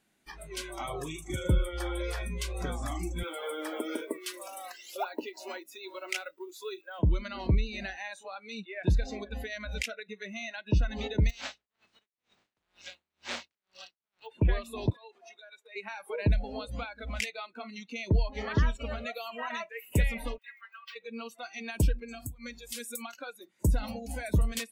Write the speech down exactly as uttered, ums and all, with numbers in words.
Are we good? Cause I'm good. Black kicks, white tee, but I'm not a Bruce Lee. No. Women on me and I ask why me. Yeah. Discussing with the fam as I try to give a hand. I'm just trying to be the man. Okay. World so cold, but you gotta stay hot for that number one spot. Cause my nigga, I'm coming, you can't walk in my shoes. Cause my nigga, I'm running. Guess I'm so different, no nigga, no stunting, not tripping. No women, just missing my cousin. Time move fast, reminiscing.